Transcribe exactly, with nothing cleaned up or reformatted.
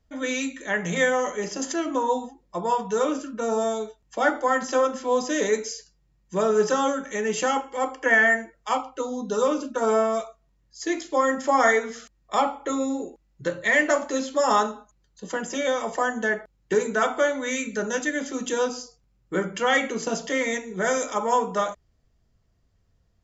Week, and here is a still move above those the five point seven four six will result in a sharp uptrend up to those the six point five up to the end of this month. So friends, here I find that during the upcoming week the Nigeria futures will try to sustain well above the